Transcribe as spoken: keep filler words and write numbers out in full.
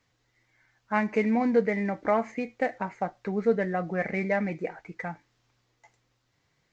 Anche il mondo del no profit ha fatto uso della guerriglia mediatica.